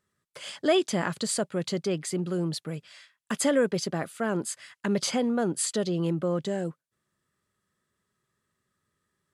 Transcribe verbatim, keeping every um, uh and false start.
Later, after supper at her digs in Bloomsbury, I tell her a bit about France and my ten months studying in Bordeaux.